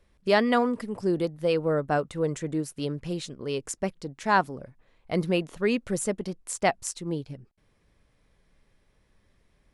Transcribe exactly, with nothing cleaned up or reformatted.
The unknown concluded they were about to introduce the impatiently expected traveler, and made three precipitate steps to meet him.